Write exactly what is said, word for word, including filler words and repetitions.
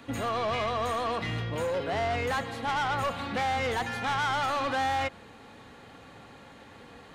Oh bella ciao, bella ciao, bella